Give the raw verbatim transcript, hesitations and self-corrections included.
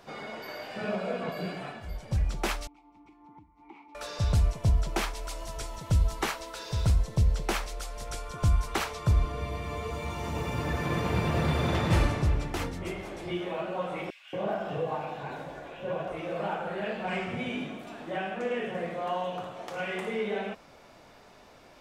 ยังไม่ได้ใส่กรองใครที่ยัง